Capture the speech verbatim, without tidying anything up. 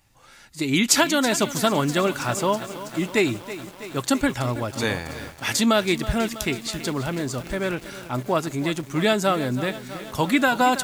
이제 일 차전에서 부산 원정을 가서 일 대 이 역전패를 당하고 왔죠. 네. 마지막에 이제 페널티킥 실점을 하면서 패배를 안고 와서 굉장히 좀 불리한 상황이었는데 거기다가